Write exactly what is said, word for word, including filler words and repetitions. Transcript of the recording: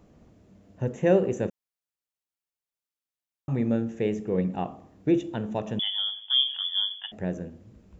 Her tale is a women face growing up which unfortunately at present